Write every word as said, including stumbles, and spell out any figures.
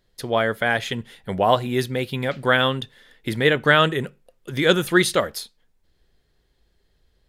to wire fashion. And while he is making up ground, he's made up ground in the other three starts.